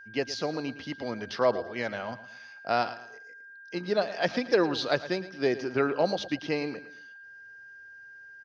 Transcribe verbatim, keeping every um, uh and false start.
gets so many people into trouble, you know. Uh, and, you know, I think there was, I think that there almost became